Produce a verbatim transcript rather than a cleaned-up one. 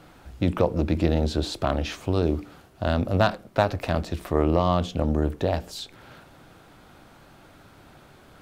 you'd got the beginnings of Spanish flu, um, and that, that accounted for a large number of deaths.